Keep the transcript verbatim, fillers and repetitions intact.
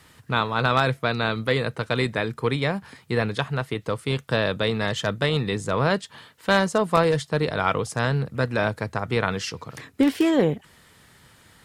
نعم، أنا أعرف أن بين التقاليد الكورية إذا نجحنا في التوفيق بين شابين للزواج فسوف يشتري العروسان بدلة كتعبير عن الشكر. بالفعل